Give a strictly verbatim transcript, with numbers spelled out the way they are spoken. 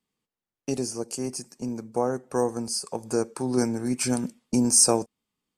It is located in the Bari province of the Apulian region in South Italy.